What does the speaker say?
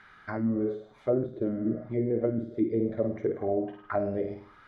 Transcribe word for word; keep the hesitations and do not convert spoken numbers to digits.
and was first to university in Countryford and the